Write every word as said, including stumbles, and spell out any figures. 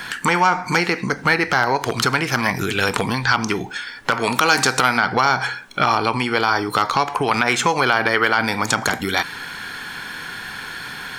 ไม่ว่าไม่ได้ไม่ได้แปลว่าผมจะไม่ได้ทำอย่างอื่นเลยผมยังทำอยู่แต่ผมก็เลยจะตระหนักว่า เอ่อ เรามีเวลาอยู่กับครอบครัวในช่วงเวลาใดเวลาหนึ่งมันจำกัดอยู่แล้ว